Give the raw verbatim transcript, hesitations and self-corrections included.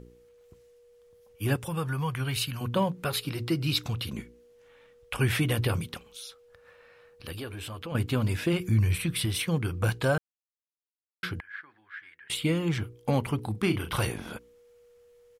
Il a probablement duré si longtemps parce qu'il était discontinu, truffé d'intermittences. La guerre de Cent Ans était en effet une succession de batailles, de chevauchées, de sièges, entrecoupées de trêves.